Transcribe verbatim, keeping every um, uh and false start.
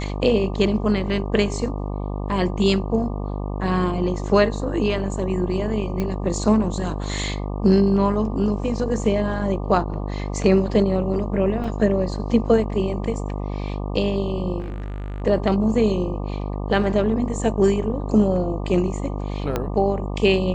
eh, quieren ponerle el precio al tiempo, al esfuerzo y a la sabiduría de, de las personas. O sea, no, lo, no pienso que sea adecuado. Sí hemos tenido algunos problemas, pero esos tipos de clientes eh, tratamos de, lamentablemente, sacudirlos, como quien dice, claro. porque